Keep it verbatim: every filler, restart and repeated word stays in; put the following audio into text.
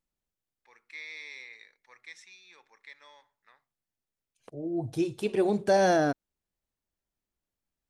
¿Por qué, por qué sí o por qué no, ¿no? Uh, qué, qué pregunta